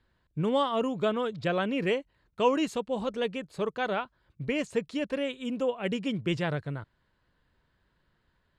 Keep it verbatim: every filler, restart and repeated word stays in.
ᱱᱚᱶᱟ ᱟᱹᱨᱩ ᱜᱟᱱᱚᱜ ᱡᱟᱞᱟᱱᱤ ᱨᱮ ᱠᱟᱹᱣᱰᱤ ᱥᱚᱯᱚᱦᱚᱫ ᱞᱟᱹᱜᱤᱫ ᱥᱚᱨᱠᱟᱨᱟᱜ ᱵᱮᱼᱥᱟᱹᱠᱤᱭᱟᱹᱛ ᱨᱮ ᱤᱧ ᱫᱚ ᱟᱹᱰᱤᱜᱮᱧ ᱵᱮᱡᱟᱨ ᱟᱠᱟᱱᱟ ᱾